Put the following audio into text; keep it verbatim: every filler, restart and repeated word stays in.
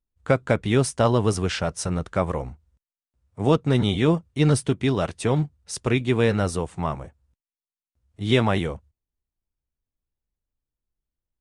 как копье стало возвышаться над ковром. Вот на нее и наступил Артем, спрыгивая на зов мамы. Е-мое!